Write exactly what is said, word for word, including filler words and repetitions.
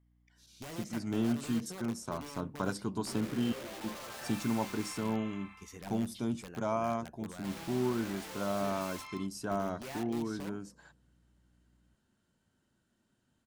E aí essa culpa Simplesmente disso descansar, sabe? Parece que eu tô sempre sentindo uma pressão che se constante rammoccicchia la la pra la consumir coraggio. coisas, pra E experienciar e aí so coisas.